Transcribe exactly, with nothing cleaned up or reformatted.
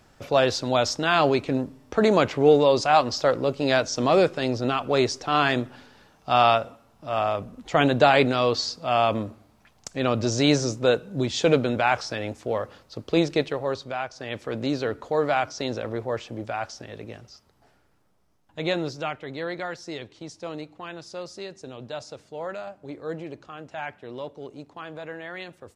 Blepharitis and West Nile, we can pretty much rule those out and start looking at some other things and not waste time uh, uh, trying to diagnose um, you know, diseases that we should have been vaccinating for. So please get your horse vaccinated for. These are core vaccines every horse should be vaccinated against. Again, this is Doctor Gary Garcia of Keystone Equine Associates in Odessa, Florida. We urge you to contact your local equine veterinarian for